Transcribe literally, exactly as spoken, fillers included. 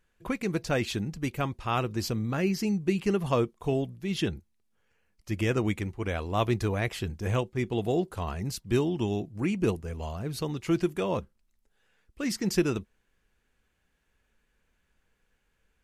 Quick invitation to become part of this amazing beacon of hope called Vision. Together we can put our love into action to help people of all kinds build or rebuild their lives on the truth of God. Please consider the